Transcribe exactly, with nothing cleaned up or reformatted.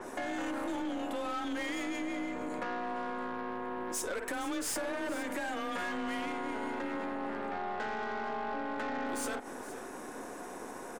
Ven junto a mí, cerca, muy cerca de mí.